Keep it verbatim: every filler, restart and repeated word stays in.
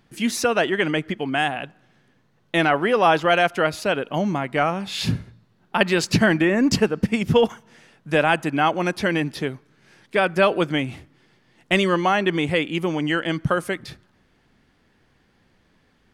If you sell that, you're going to make people mad. And I realized right after I said it, oh my gosh, I just turned into the people that I did not want to turn into. God dealt with me. And he reminded me, hey, even when you're imperfect,